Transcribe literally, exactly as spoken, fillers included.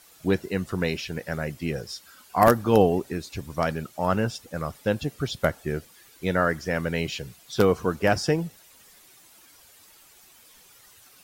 with information and ideas. Our goal is to provide an honest and authentic perspective in our examination. So if we're guessing,